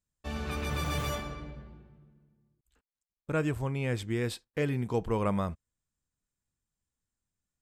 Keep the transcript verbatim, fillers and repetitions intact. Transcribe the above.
Ραδιοφωνία Ες Μπι Ες, ελληνικό πρόγραμμα.